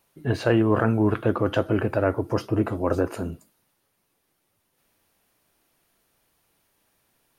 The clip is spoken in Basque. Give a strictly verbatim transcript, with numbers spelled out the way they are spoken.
Ez zaio hurrengo urteko txapelketarako posturik gordetzen.